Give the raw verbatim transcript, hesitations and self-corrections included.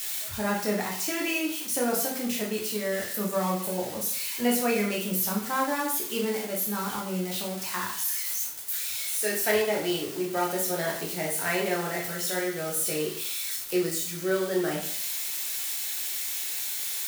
productive activity, so it'll still contribute to your overall goals. And that's why you're making some progress, even if it's not on the initial task. So it's funny that we, we brought this one up because I know when I first started real estate, it was drilled in my